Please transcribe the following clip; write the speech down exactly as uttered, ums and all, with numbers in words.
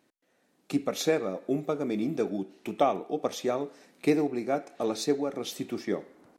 Qui perceba un pagament indegut, total o parcial, queda obligat a la seua restitució.